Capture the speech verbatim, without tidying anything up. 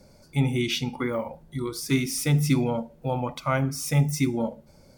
In Haitian Creole, you will say Saint-Iwan one more time, Saint-Iwan.